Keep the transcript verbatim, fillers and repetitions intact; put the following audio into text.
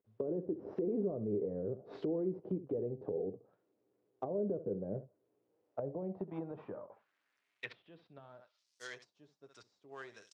But if it stays on the air, stories keep getting told, I'll end up in there. I'm going to be in the show. It's just not, or it's just that the story that